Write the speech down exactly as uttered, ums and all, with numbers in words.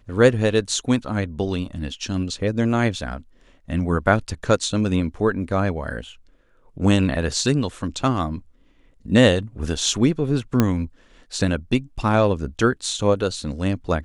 The red-headed, squint-eyed bully and his chums had their knives out and were about to cut some of the important guy wires, when, at a signal from Tom, Ned, with a sweep of his broom, sent a big pile of the dirt, sawdust, and lamp-black